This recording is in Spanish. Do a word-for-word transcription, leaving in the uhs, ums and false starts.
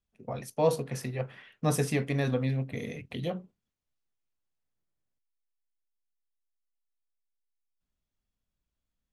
o al esposo, qué sé yo. No sé si opinas lo mismo que, que yo.